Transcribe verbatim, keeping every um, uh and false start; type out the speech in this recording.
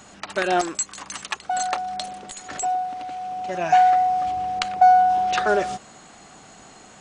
But, um, gotta turn it